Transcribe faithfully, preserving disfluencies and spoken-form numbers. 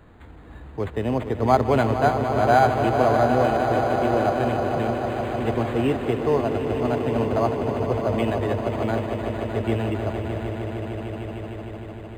Pues tenemos que tomar buena nota para seguir colaborando en este objetivo de la plena inclusión y de conseguir que todas las personas tengan un trabajo, por supuesto también aquellas personas que tienen discapacidad.